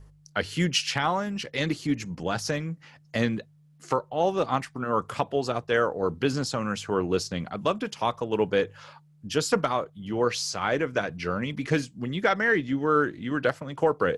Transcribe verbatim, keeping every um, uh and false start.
a huge challenge and a huge blessing. And for all the entrepreneur couples out there or business owners who are listening, I'd love to talk a little bit just about your side of that journey, because when you got married, you were, you were definitely corporate.